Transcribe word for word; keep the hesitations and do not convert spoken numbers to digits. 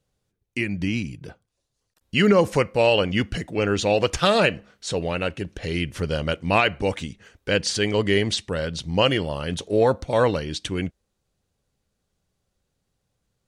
Indeed. You know football and you pick winners all the time, so why not get paid for them at MyBookie? Bet single game spreads, money lines, or parlays to increase.